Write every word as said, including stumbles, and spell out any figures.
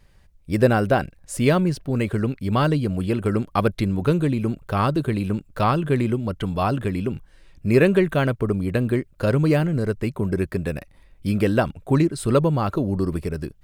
இதனால்தான் சியாமீஸ் பூனைகளும் இமாலய முயல்களும் அவற்றின் முகங்களிலும் காதுகளிலும் கால்களிலும் மற்றும் வால்களிலும் நிறங்கள் காணப்படும் இடங்கள் கருமையான நிறத்தைக் கொண்டிருக்கின்றன இங்கெல்லாம் குளிர் சுலபமாக ஊடுருவுகிறது.